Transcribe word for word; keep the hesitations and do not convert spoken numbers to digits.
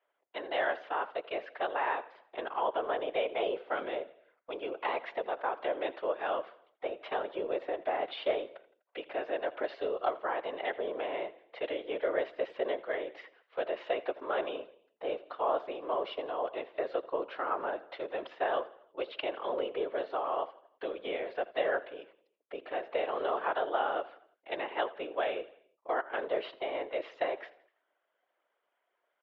and their esophagus collapsed, and all the money they made from it, when you ask them about their mental health, they tell you it's in bad shape, because in the pursuit of riding every man till their uterus disintegrates for the sake of money, they've caused emotional and physical trauma to themselves, which can only be resolved through years of therapy, because they don't know how to love in a healthy way or understand that sex